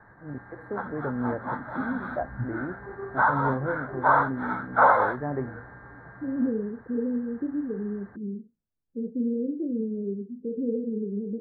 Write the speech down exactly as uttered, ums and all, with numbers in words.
tiếp xúc với đồng nghiệp, thậm chí bạn để nó còn nhiều hơn thời gian mình với gia đình. Để thời gian tiếp xúc với đồng nghiệp thì mình nhớ rằng là cái thời gian mà mình